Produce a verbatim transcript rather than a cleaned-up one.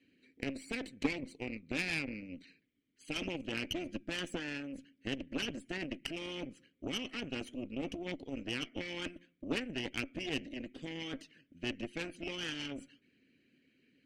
and set dogs on them. Some of the accused persons had blood-stained clothes, while others could not walk on their own when they appeared in court, the defense lawyers